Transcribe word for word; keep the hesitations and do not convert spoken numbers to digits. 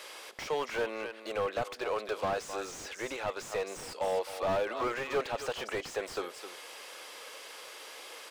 children, you know, left to their own devices, really have a sense of, uh, really don't have such a great sense of